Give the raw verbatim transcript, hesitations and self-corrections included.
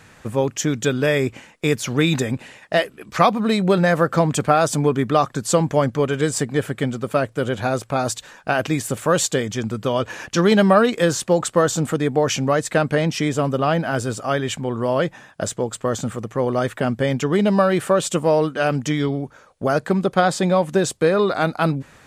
vote to delay its reading. Uh, probably will never come to pass and will be blocked at some point, but it is significant to the fact that it has passed uh, at least the first stage in the Dáil. Darina Murray is spokesperson for the Abortion Rights Campaign. She's on the line, as is Eilish Mulroy, a spokesperson for the Pro-Life Campaign. Darina Murray, first of all, um, do you welcome the passing of this bill, and, and